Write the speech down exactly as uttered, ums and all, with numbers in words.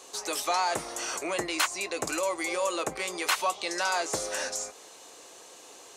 Divide when they see the glory all up in your fucking eyes.